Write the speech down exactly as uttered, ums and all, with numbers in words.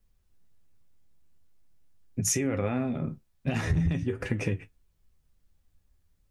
Sí, ¿verdad? Yo creo que